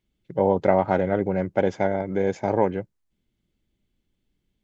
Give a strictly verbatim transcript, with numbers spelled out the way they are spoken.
o trabajar en alguna empresa de desarrollo.